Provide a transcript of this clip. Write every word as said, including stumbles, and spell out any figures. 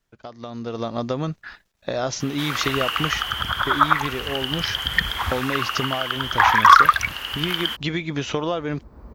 adlandırılan adamın e, aslında iyi bir şey yapmış ve iyi biri olmuş olma ihtimalini taşıması gibi gibi, gibi sorular benim